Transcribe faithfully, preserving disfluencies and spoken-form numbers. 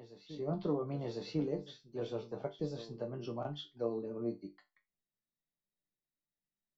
S'hi van trobar mines de sílex i els artefactes d'assentaments humans del neolític.